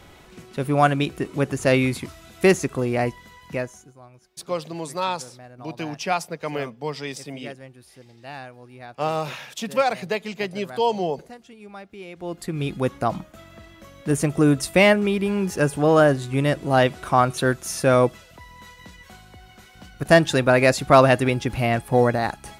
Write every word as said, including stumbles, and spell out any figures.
So if you want to meet the, with the Soyuz physically, I guess as long as кожному з нас бути учасниками Божої сім'ї. В четвер, декілька днів тому, This includes fan meetings as well as unit live concerts, so potentially, but I guess you probably have to be in Japan for that.